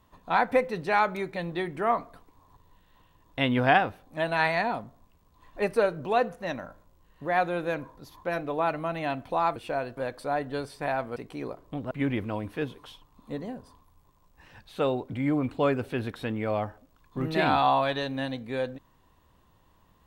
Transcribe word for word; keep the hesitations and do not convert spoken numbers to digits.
I picked a job you can do drunk. And you have. And I have. It's a blood thinner. Rather than spend a lot of money on Plavix, I just have a tequila. Well, that's the beauty of knowing physics. It is. So do you employ the physics in your routine? No, it isn't any good.